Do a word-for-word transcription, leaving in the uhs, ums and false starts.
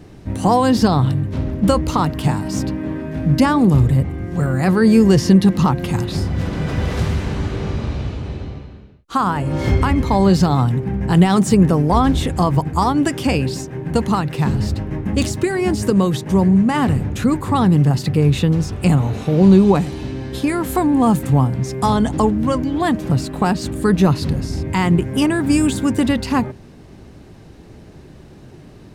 Polish On, the podcast. Download it wherever you listen to podcasts. Hi, I'm Polish On, announcing the launch of On the Case, the podcast. Experience the most dramatic true crime investigations in a whole new way. Hear from loved ones on a relentless quest for justice and interviews with the detectives.